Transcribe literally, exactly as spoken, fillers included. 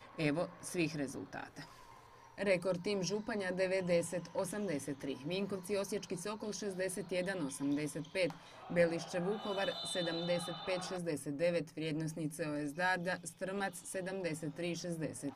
Evo svih rezultata. Rekord tim Županja devedeset osamdeset tri, Vinkovci Osječki Sokol šezdeset jedan osamdeset pet, Belišće Vukovar sedamdeset pet šezdeset devet, vrijednosnice O S Darda Strmac sedamdeset tri šezdeset